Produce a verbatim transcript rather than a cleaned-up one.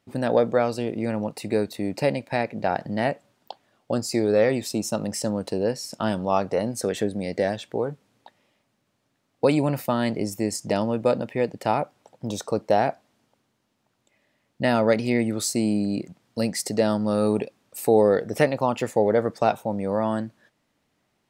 Open that web browser, you're going to want to go to technicpack dot net. Once you're there, you see something similar to this. I am logged in, so it shows me a dashboard. What you want to find is this download button up here at the top, and just click that. Now right here you will see links to download for the Technic Launcher for whatever platform you're on.